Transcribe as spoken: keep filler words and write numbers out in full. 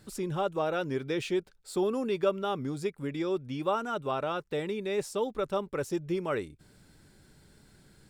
સિન્હા દ્વારા નિર્દેશિત સોનુ નિગમના મ્યુઝિક વિડિયો 'દીવાના' દ્વારા તેણીને સૌપ્રથમ પ્રસિદ્ધિ મળી.